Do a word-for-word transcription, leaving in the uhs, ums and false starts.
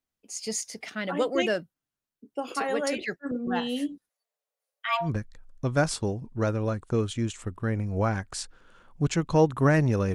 It's just to kind of I what were the the t what took highlight your for breath? me Alembic, a vessel rather like those used for graining wax, which are called granulators.